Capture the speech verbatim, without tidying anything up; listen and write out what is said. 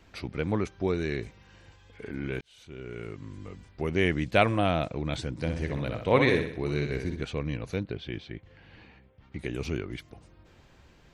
Supremo les puede les eh, puede evitar una, una sentencia condenatoria y puede decir que son inocentes, sí, sí, y que yo soy obispo.